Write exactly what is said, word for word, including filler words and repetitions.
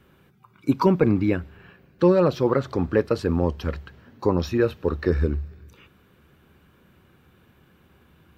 y comprendía todas las obras completas de Mozart, conocidas por Köchel.